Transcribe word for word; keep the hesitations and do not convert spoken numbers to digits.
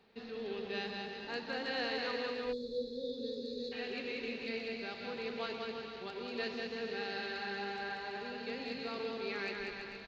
أفلا ينظرون إلى الإبل كيف خلقت وإلى السماء كيف رفعت